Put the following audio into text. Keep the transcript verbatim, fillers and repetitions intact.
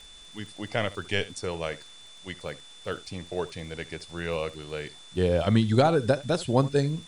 we we kind of forget until like week like thirteen, fourteen that it gets real ugly late. Yeah, I mean, you got to that. That's one thing